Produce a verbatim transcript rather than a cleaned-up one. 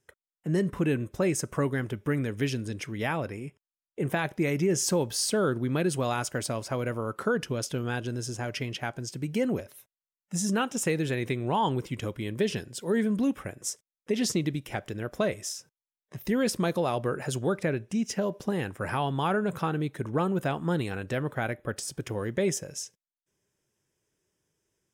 and then put in place a program to bring their visions into reality. In fact, the idea is so absurd, we might as well ask ourselves how it ever occurred to us to imagine this is how change happens to begin with. This is not to say there's anything wrong with utopian visions, or even blueprints. They just need to be kept in their place. The theorist Michael Albert has worked out a detailed plan for how a modern economy could run without money on a democratic participatory basis.